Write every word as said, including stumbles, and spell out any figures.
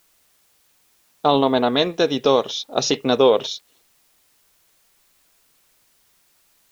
El nomenament d'editors, assignadors.